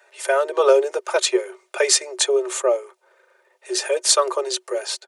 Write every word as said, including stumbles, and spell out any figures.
He found him alone in the patio, pacing to and fro, his head sunk on his breast.